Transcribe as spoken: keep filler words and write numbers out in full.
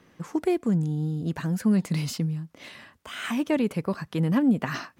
후배분이 이 방송을 들으시면 다 해결이 될 것 같기는 합니다.